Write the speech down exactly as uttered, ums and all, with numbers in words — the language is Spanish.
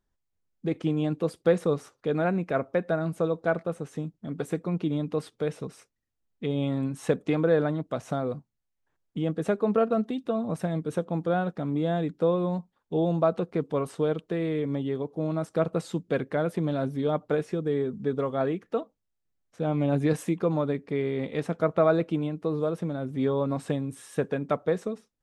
de quinientos pesos, que no era ni carpeta, eran solo cartas así. Empecé con quinientos pesos en septiembre del año pasado. Y empecé a comprar tantito, o sea, empecé a comprar, cambiar y todo. Hubo un vato que por suerte me llegó con unas cartas súper caras y me las dio a precio de, de drogadicto. O sea, me las dio así como de que esa carta vale quinientos baros y me las dio, no sé, en setenta pesos.